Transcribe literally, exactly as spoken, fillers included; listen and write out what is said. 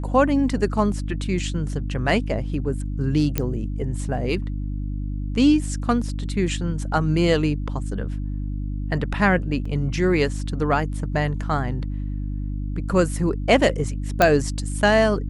According to the constitutions of Jamaica, he was legally enslaved. These constitutions are merely positive and apparently injurious to the rights of mankind, because whoever is exposed to sale